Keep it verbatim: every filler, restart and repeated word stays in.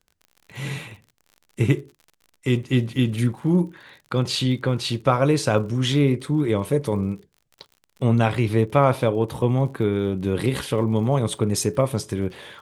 Et, et, et, et du coup, quand il, quand il parlait, ça bougeait et tout. Et en fait, on on n'arrivait pas à faire autrement que de rire sur le moment et on se connaissait pas. Enfin, c'était le-